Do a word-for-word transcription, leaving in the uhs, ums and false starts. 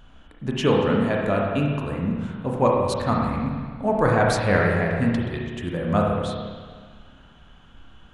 The children had got inkling of what was coming, or perhaps Harry had hinted it to their mothers.